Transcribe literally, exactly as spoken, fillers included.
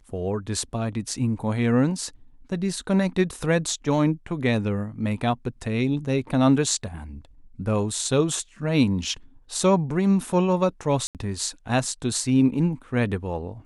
For despite its incoherence, the disconnected threads joined together make up a tale they can understand, though so strange, so brimful of atrocities as to seem incredible.